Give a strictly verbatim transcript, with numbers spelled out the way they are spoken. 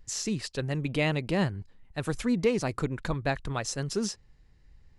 ceased and then began again, and for three days I couldn't come back to my senses.